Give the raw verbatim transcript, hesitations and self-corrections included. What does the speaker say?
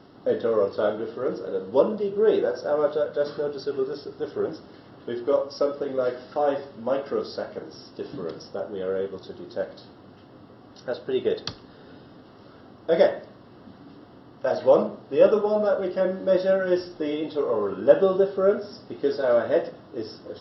editorial time difference, and at one degree, that's our just noticeable difference, we've got something like five microseconds difference that we are able to detect. That's pretty good. Okay, that's one. The other one that we can measure is the interaural level difference, because our head is